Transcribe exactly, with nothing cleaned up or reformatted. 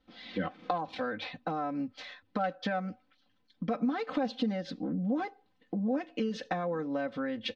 yeah. offered. Um, but um, but my question is, what what is our leverage